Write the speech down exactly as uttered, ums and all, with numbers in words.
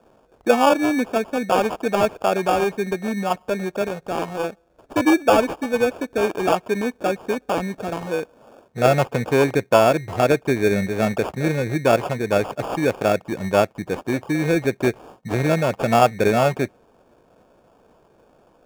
बिहार में मुसलसल बारिश के बाद कारोबारी जिंदगी मुअत्तल होकर रहता है। शदीद बारिश की वजह से कई इलाके में कल से पानी खड़ा है। लाइन ऑफ कंट्रोल के पार भारत के जरिए निजाम कश्मीर में भी बारिशों के बारिश अस्सी अफराद की अमदाद की तस्दीक हुई है, जबकि जहला में तनाब दरियाओं के